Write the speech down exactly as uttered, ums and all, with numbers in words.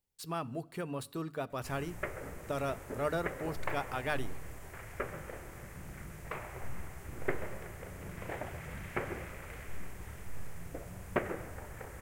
यसमा मुख्य मस्तुलका पछाडि तर रडर पोस्टका अगाडि